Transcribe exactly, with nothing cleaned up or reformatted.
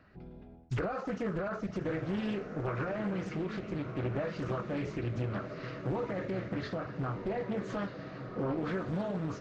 Здравствуйте, здравствуйте, дорогие, уважаемые слушатели передачи «Золотая середина». Вот и опять пришла к нам пятница, уже в новом